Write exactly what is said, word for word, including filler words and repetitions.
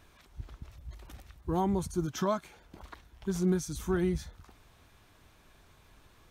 We're almost to the truck. This is Missus Freeze.